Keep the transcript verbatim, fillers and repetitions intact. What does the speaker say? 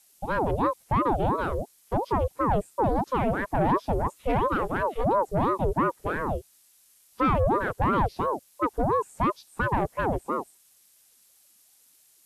Now the dust settled in, Sunshine Police military operation was carried out on Venezuela in both days. During the operation, the police searched several premises.